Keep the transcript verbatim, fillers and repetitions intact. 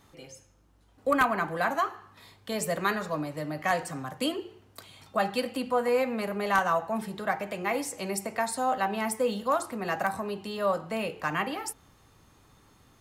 Una buena pularda, que es de Hermanos Gómez del Mercado de Chamartín. Cualquier tipo de mermelada o confitura que tengáis, en este caso la mía es de higos, que me la trajo mi tío de Canarias.